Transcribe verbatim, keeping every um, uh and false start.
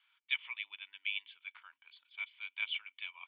differently within the means of the current business. That's the that's sort of DevOps.